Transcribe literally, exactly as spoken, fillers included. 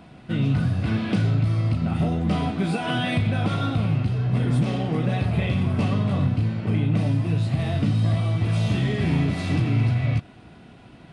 Now hold on, cause I ain't done. There's more where that came from. Well, you know I'm just having fun.